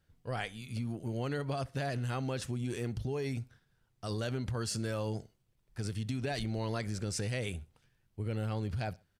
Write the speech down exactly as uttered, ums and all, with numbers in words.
Right. You, you wonder about that, and how much will you employ eleven personnel? Because if you do that, you're more likely going to say, hey, we're going to only have